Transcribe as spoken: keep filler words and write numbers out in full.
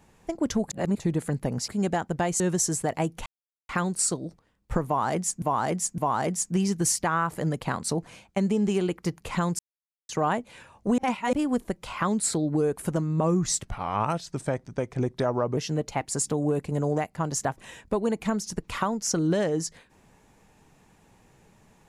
I think we're talking about two different things. Talking about the base services that a council provides, provides, provides. These are the staff in the council, and then the elected council, right? We're happy with the council work for the most part, the fact that they collect our rubbish and the taps are still working and all that kind of stuff. But when it comes to the councillors,